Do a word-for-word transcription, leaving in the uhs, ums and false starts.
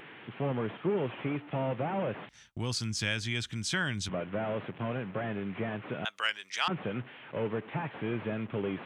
Former schools chief Paul Vallis. Wilson says he has concerns about Vallis' opponent Brandon Johnson, Brandon Johnson over taxes and police